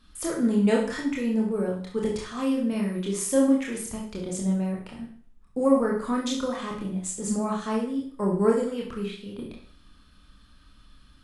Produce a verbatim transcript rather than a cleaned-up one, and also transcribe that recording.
Certainly no country in the world with a tie of marriage is so much respected as in America, or where conjugal happiness is more highly or worthily appreciated.